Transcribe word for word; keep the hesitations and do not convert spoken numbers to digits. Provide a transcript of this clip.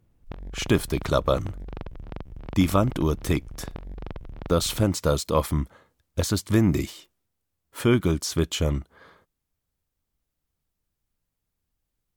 Stifte klappern. Die Wanduhr tickt. Das Fenster ist offen. Es ist windig. Vögel zwitschern.